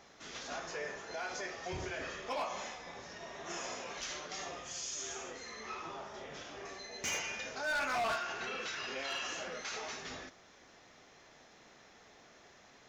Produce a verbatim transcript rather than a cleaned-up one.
That's it, that's it, confident. Come on. I don't know. Yes.